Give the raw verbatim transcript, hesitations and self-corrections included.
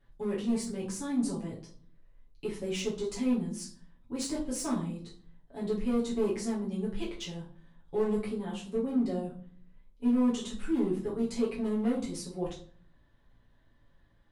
or at least make signs of it. If they should detain us, we step aside and appear to be examining a picture or looking out of the window, in order to prove that we take no notice of what